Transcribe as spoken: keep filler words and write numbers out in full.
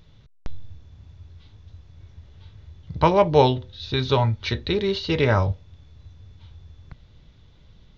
балабол сезон четыре сериал